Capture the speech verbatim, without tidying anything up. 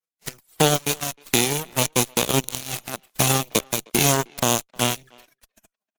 Conforming to methodology had found the ideal partner.